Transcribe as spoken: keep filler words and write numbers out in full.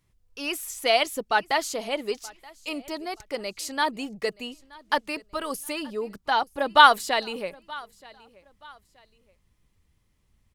ਇਸ ਸੈਰ ਸਪਾਟਾ ਸ਼ਹਿਰ ਵਿੱਚ ਇੰਟਰਨੈਟ ਕਨੈਕਸ਼ਨਾਂ ਦੀ ਗਤੀ ਅਤੇ ਭਰੋਸੇਯੋਗਤਾ ਪ੍ਰਭਾਵਸ਼ਾਲੀ ਹੈ